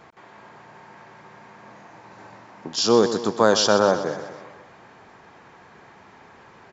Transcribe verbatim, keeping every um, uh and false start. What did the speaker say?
джой ты тупая шарага